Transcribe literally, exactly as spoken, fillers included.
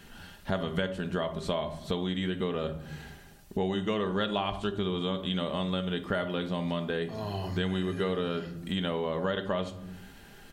have a veteran drop us off. So we'd either go to, well, we'd go to Red Lobster because it was, you know, unlimited crab legs on Monday. Oh, then we would go to, you know, uh, right across